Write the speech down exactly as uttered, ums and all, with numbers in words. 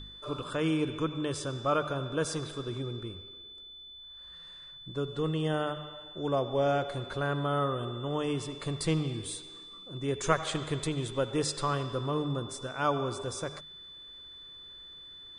Good khair, goodness and barakah and blessings for the human being. The dunya, all our work and clamor and noise, it continues. And the attraction continues, but this time, the moments, the hours, the seconds.